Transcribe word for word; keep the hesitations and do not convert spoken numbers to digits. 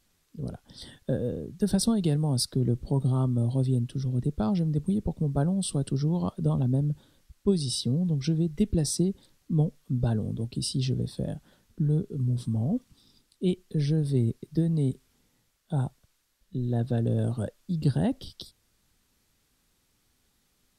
Voilà. Euh, de façon également à ce que le programme revienne toujours au départ, je vais me débrouiller pour que mon ballon soit toujours dans la même position. Donc je vais déplacer mon ballon. Donc ici je vais faire le mouvement et je vais donner à la valeur Y